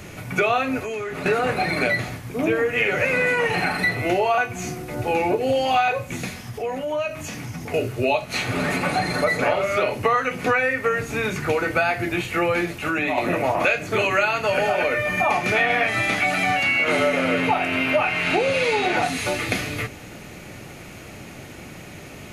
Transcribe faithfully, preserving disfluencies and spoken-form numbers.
Done or done? Dirty or what? Or what? Or what? Or what? Also, bird of prey versus quarterback who destroys dreams. Oh, come on. Let's go around the horn. Oh, man. Uh, what? What? Woo!